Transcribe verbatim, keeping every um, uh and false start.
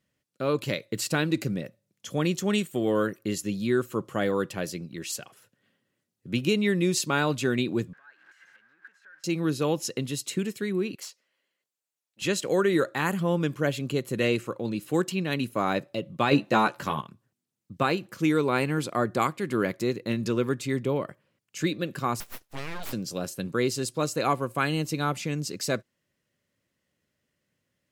Okay, it's time to commit. twenty twenty-four is the year for prioritizing yourself. Begin your new smile journey with Byte, and you could start seeing results in just two to three weeks. Just order your at-home impression kit today for only fourteen ninety-five at Byte dot com. Byte clear aligners are doctor-directed and delivered to your door. Treatment costs thousands less than braces, plus they offer financing options, except